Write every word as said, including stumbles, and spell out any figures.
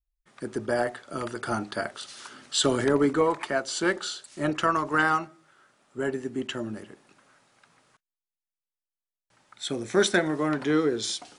at the back of the contacts. So here we go, cat six, internal ground, ready to be terminated. So the first thing we're going to do is